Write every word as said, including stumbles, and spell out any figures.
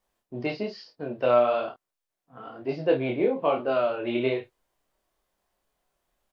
This is the uh, this is the video for the relay.